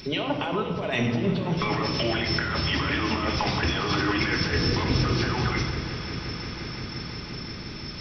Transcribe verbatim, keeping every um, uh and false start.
Señor, hablo para en punto. Obras públicas y varios más compañeros de gabinete. Vamos a hacer un